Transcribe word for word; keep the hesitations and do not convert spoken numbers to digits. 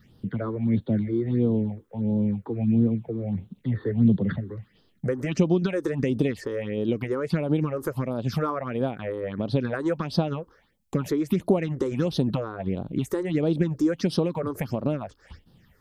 pero como Movistar Líder o, o como muy como en segundo, por ejemplo. veintiocho puntos de treinta y tres, eh, lo que lleváis ahora mismo en once jornadas, es una barbaridad. Eh, Marcel, el año pasado conseguisteis cuarenta y dos en toda la liga y este año lleváis veintiocho solo con once jornadas.